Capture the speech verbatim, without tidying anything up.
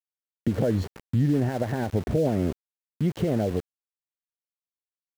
because you didn't have a half a point, you can't over